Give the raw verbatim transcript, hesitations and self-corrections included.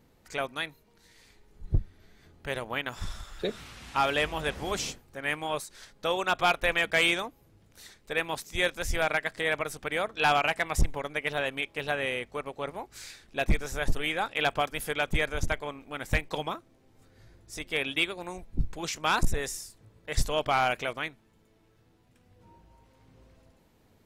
Cloud nine. Pero bueno, ¿sí? Hablemos de push. Tenemos toda una parte de medio caído. Tenemos tier tres y barracas que hay en la parte superior. La barraca más importante, que es la de que es la de cuerpo a cuerpo. La tier tres está destruida. En la parte inferior la tier tres está con, bueno, está en coma. Así que el digo con un push más es, es todo para Cloud nine.